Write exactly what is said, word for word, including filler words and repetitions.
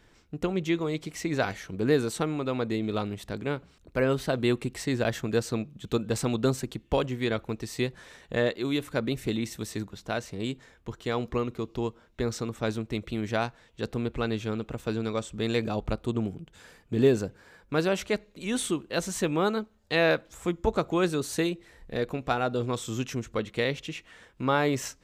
Então me digam aí o que, que vocês acham, beleza? É só me mandar uma D M lá no Instagram para eu saber o que, que vocês acham dessa, de toda, dessa mudança que pode vir a acontecer. É, eu ia ficar bem feliz se vocês gostassem aí, porque é um plano que eu tô pensando faz um tempinho já, já tô me planejando para fazer um negócio bem legal para todo mundo, beleza? Mas eu acho que é isso, essa semana é, foi pouca coisa, eu sei, é, comparado aos nossos últimos podcasts, mas